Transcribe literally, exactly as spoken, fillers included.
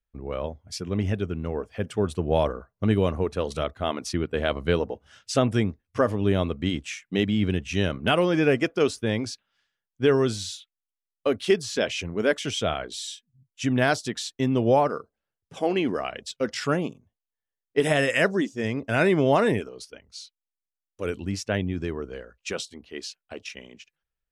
Well, I said, let me head to the north, head towards the water. Let me go on hotels dot com and see what they have available. Something preferably on the beach, maybe even a gym. Not only did I get those things, there was a kids session with exercise, gymnastics in the water, pony rides, a train. It had everything, and I didn't even want any of those things. But at least I knew they were there, just in case I changed.